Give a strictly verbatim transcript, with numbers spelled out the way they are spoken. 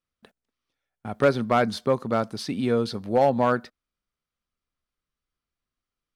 Uh, President Biden spoke about the C E Os of Walmart